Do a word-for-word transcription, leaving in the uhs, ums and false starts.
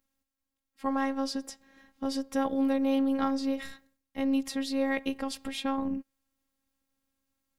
Voor mij was het, was het de onderneming aan zich en niet zozeer ik als persoon.